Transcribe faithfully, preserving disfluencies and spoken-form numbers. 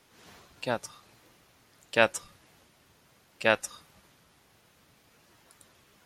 Quatre, quatre, quatre.